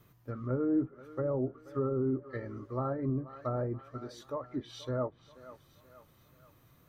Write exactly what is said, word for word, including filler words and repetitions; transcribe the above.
The move fell through and Blaine played for the Scottish South.